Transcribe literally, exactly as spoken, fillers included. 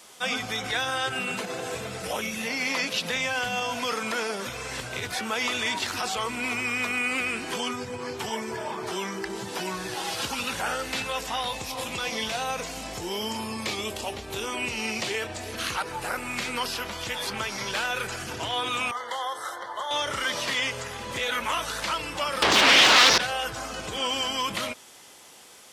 degan boylik deya umrni etmaylik xazon. Pul pul pul pul puldan vafo kutmanglar. Pul topdim deb haddan oshib ketmanglar. Olmoq borki bermoq ham bor.